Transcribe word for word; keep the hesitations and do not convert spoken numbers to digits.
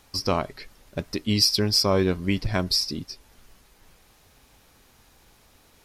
Dyke, at the eastern side of Wheathampstead.